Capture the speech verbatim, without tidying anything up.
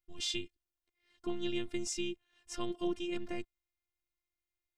模式。供应链分析从 O D M 带